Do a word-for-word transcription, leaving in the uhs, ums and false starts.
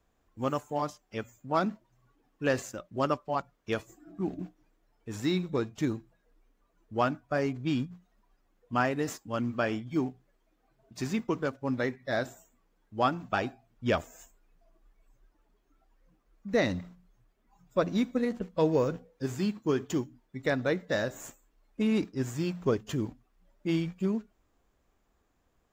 one upon f one plus one upon f two is equal to one by v minus one by u, which is equal to f one write as one by f. Then for equivalent power is equal to, we can write as P is equal to P two